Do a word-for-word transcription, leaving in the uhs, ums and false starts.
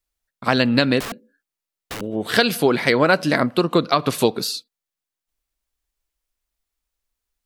على النمر وخلفه الحيوانات اللي عم تركض اوت اوف فوكس.